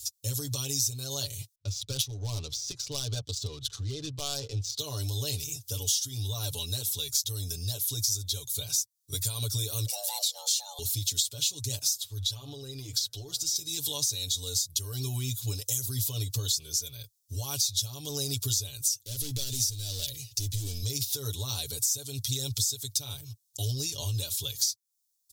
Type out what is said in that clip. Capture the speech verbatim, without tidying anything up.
Everybody's in L A, a special run of six live episodes created by and starring Mulaney that'll stream live on Netflix during the Netflix is a Joke Fest. The comically unconventional show will feature special guests where John Mulaney explores the city of Los Angeles during a week when every funny person is in it. Watch John Mulaney Presents Everybody's in L A, debuting May third live at seven p.m. Pacific Time, only on Netflix.